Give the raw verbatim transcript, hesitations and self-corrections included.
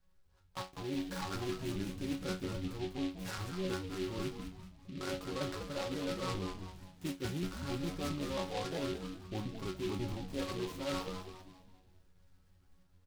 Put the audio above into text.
कि कहीं खाने का मेरा ऑर्डर पूरी प्रतिबंध हो गया।